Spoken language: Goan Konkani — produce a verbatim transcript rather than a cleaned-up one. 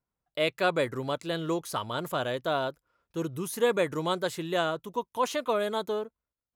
एका बॅडरूमांतल्यान लोक सामान फारायतात, तर दुसऱ्या बॅडरूमांत आशिल्ल्या तुका कशें कळ्ळें ना तर?